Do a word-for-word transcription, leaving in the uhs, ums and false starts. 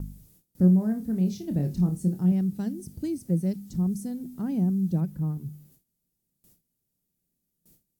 For more information about Thompson I M funds, please visit thompson I M dot com.